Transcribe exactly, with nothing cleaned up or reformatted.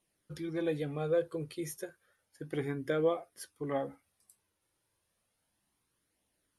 A partir de la llamada Conquista se presentaba despoblada.